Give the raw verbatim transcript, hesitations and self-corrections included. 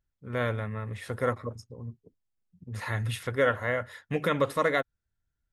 لا لا، ما مش فاكرها خالص. مش فاكرها الحقيقة. ممكن بتفرج على